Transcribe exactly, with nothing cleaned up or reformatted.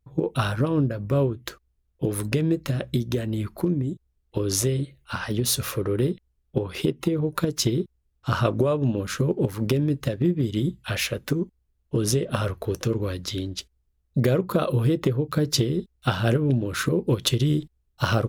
aha roundabout ovuge emita igana ikumi oze aha Yusufurure oheteho kakye aha gwa bumosho ovuge emita bibiri ashatu oze aha ruguuto rwa Jinja. Garuka oheteho kakye ahari bumosho okiri aha